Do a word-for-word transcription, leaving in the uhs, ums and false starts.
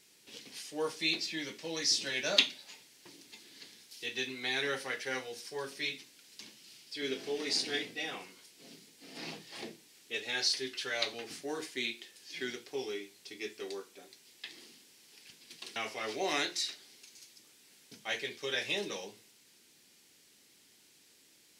four feet through the pulley straight up. It didn't matter if I traveled four feet through the pulley straight down. It has to travel four feet through the pulley to get the work done. Now if I want, I can put a handle